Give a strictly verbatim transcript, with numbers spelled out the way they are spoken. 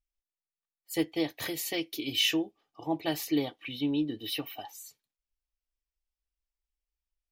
Cet air très sec et chaud remplace l'air plus humide de surface.